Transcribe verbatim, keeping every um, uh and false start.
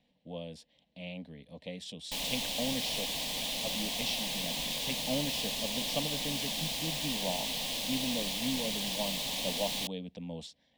was angry. Okay, so take ownership of your issues and everything. Take ownership of the, some of the things that you did do wrong, even though you are the one that walked away with the most